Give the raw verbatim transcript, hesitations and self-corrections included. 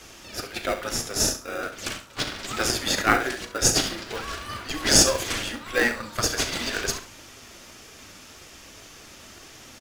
So, ich glaube, dass, dass, äh, dass ich mich gerade über Steam und Ubisoft und Uplay und was weiß ich nicht alles